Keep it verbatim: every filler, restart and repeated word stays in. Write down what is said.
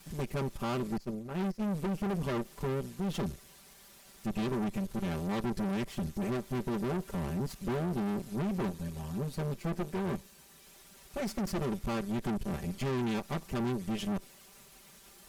to become part of this amazing beacon of hope called Vision. Together we can put our love into action to help people of all kinds build or rebuild their lives in the truth of God. Please consider the part you can play during our upcoming Vision.